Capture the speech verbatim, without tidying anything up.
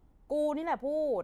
กูนี่แหละพูด